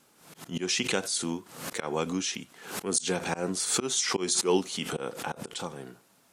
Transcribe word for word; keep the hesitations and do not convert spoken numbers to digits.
Yoshikatsu Kawaguchi was Japan's first-choice goalkeeper at the time.